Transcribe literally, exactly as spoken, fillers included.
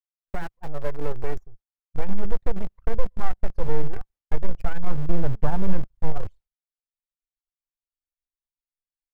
on a regular basis. When you look at the credit markets of Asia, I think China has been a dominant force